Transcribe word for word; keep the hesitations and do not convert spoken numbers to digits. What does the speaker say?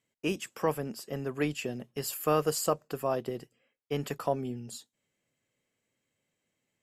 Each province in the region is further subdivided into communes.